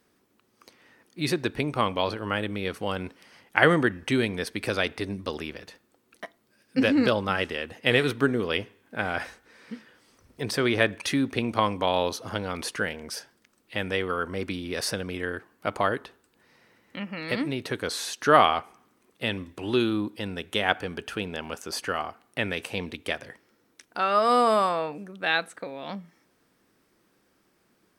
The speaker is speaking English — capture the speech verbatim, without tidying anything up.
You said the ping pong balls. It reminded me of one. I remember doing this because I didn't believe it, that mm-hmm. Bill Nye did. And it was Bernoulli. Uh, and so we had two ping pong balls hung on strings, and they were maybe a centimeter apart. Mm-hmm. And he took a straw and blew in the gap in between them with the straw, and they came together. Oh, that's cool.